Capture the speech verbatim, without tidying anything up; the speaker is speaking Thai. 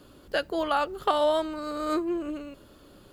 แต่กูรักเขาอะมึง